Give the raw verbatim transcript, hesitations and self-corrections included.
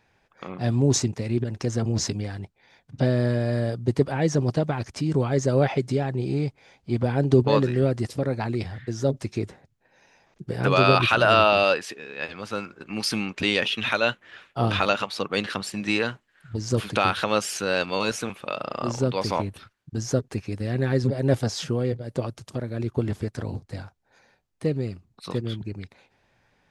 اه. موسم تقريبا، كذا موسم يعني. فبتبقى عايزة متابعة كتير، وعايزة واحد يعني ايه، يبقى عنده بال انه فاضي. يقعد يتفرج عليها بالظبط كده، يبقى عنده بال تبقى يتفرج عليها. حلقة س- يعني مثلا موسم تلاقيه عشرين حلقة، اه والحلقة خمسة وأربعين خمسين دقيقة، وفي بالظبط بتاع كده. خمس آه، مواسم، فموضوع بالظبط صعب. كده. بالظبط كده، يعني عايز بقى نفس شوية بقى، تقعد تتفرج عليه كل فترة وبتاع. تمام. بالظبط. تمام، جميل.